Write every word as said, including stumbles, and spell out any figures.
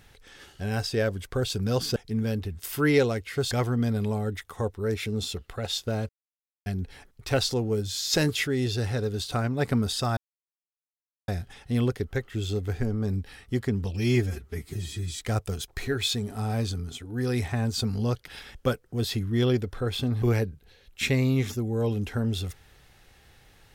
And ask the average person, they'll say invented free electricity. Government and large corporations suppressed that. And Tesla was centuries ahead of his time, like a messiah. And you look at pictures of him and you can believe it because he's got those piercing eyes and this really handsome look. But was he really the person who had changed the world in terms of